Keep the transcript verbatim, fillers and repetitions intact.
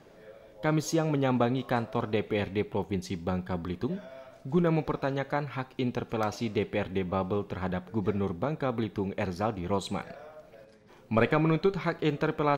Kamis siang menyambangi kantor D P R D Provinsi Bangka Belitung guna mempertanyakan hak interpelasi D P R D Babel terhadap Gubernur Bangka Belitung Erzaldi Rosman. Mereka menuntut hak interpelasi